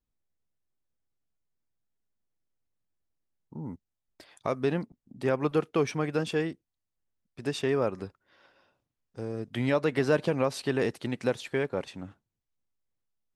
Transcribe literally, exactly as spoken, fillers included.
Hmm. Abi benim Diablo dörtte hoşuma giden şey bir de şey vardı. Ee, dünyada gezerken rastgele etkinlikler çıkıyor ya karşına.